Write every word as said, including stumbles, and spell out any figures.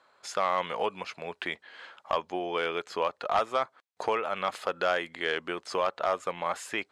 עשה מאוד משמעותי עבור רצועת עזה. כל ענף הדייג ברצועת עזה מעסיק